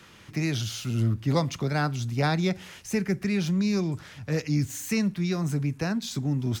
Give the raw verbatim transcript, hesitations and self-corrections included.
três quilómetros quadrados de área, cerca de três mil e cento e onze habitantes, segundo o